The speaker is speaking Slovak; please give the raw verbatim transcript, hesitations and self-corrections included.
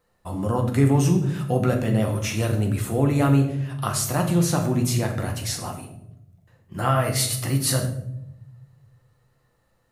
mrodgevozu, oblepeného čiernymi fóliami, a stratil sa v uliciach Bratislavy. Nájsť tridsať